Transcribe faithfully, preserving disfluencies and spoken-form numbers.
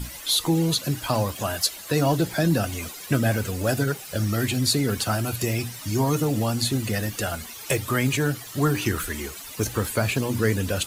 Schools and power plants, they all depend on you. No matter the weather, emergency, or time of day, you're the ones who get it done. At Grainger, we're here for you with professional-grade industrial